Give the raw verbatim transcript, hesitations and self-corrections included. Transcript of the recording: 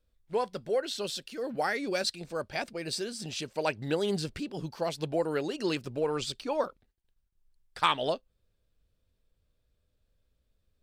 Well, if the border is so secure, why are you asking for a pathway to citizenship for like millions of people who cross the border illegally if the border is secure? Kamala.